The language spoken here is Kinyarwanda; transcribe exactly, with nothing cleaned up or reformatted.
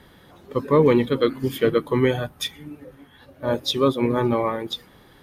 Papa we abonye ka gakufi gakomeye ati “Nta kibazo mwana wanjye.